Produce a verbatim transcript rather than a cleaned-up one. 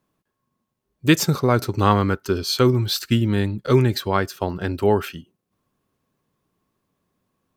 Dit is een geluidsopname met de Solum Streaming Onyx White van Endorphy.